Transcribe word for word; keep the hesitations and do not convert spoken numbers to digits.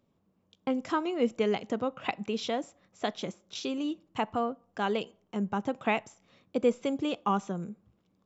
and coming with delectable crab dishes such as chilli pepper garlic and butter crabs it is simply awesome